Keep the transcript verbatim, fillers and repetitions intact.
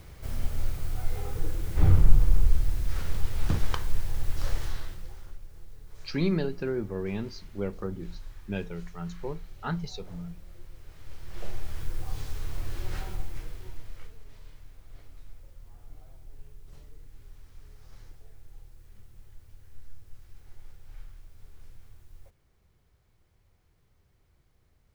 Three military variants were produced: military transport, anti-submarine.